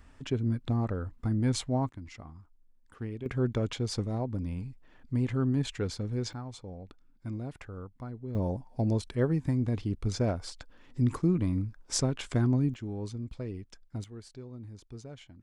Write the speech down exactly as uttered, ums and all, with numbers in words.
Legitimate daughter by Miss Walkinshaw, created her Duchess of Albany, made her mistress of his household, and left her by will almost everything that he possessed, including such family jewels and plate as were still in his possession.